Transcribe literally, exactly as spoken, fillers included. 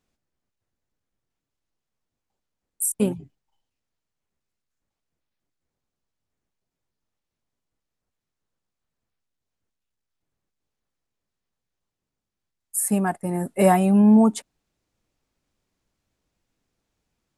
Sí, sí, Martínez. Eh, hay mucha